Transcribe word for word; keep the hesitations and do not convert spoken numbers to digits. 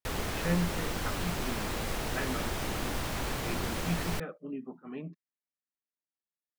Scienze applicate ai mammiferi, che identifica univocamente